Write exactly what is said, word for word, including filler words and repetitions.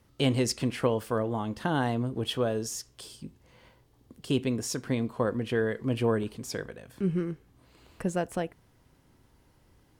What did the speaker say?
in his control for a long time, which was keep, keeping the Supreme Court major, majority conservative. Mm-hmm. Because that's like